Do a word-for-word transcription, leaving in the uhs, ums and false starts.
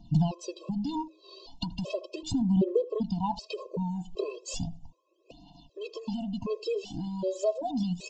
двадцять годин, тобто фактично боротьби проти рабських умов праці. Мітинги робітників заводів